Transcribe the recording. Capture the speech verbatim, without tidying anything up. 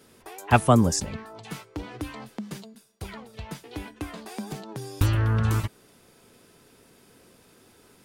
Have fun listening.